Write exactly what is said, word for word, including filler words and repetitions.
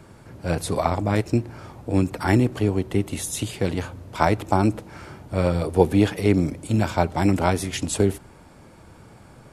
äh, zu arbeiten. Und eine Priorität ist sicherlich Breitband, äh, wo wir eben innerhalb einunddreißig zwölf